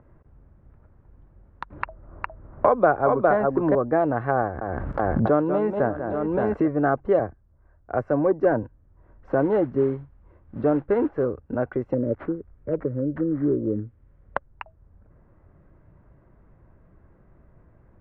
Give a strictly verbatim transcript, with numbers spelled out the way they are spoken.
Oba Abukansi wa Ghana ha John Mensah, John Mensah, Stephen Appiah, Asamoah Gyan, Samuel J, John Pencil na Christian Atu ete hendin wie yem.